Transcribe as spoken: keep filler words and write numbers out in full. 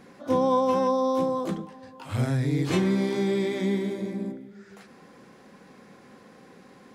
হায় রে